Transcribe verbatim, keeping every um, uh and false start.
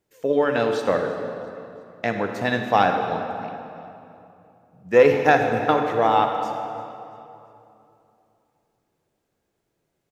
four and oh start, and were ten and five at one point. They have now dropped